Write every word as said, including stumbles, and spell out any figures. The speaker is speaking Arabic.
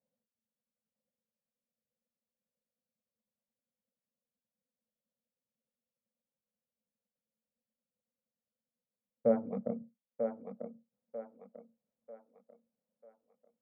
فاهمك أنا، فاهمك أنا، فاهمك أنا، فاهمك أنا، فاهمك أنا.